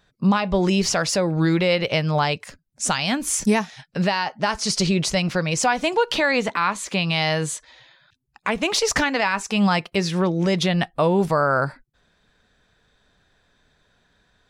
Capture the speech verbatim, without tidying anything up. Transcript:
my beliefs are so rooted in like science. Yeah. That that's just a huge thing for me. So I think what Carrie is asking is, I think she's kind of asking like, is religion over?